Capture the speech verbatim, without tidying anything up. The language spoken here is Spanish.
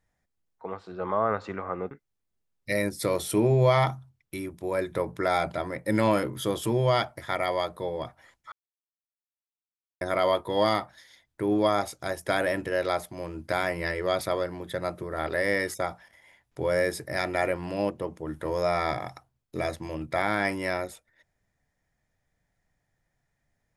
¿Cómo se llamaban así los anotes? En Sosúa y Puerto Plata. Me- No, Sosúa, Jarabacoa. En Jarabacoa tú vas a estar entre las montañas y vas a ver mucha naturaleza. Puedes andar en moto por todas las montañas.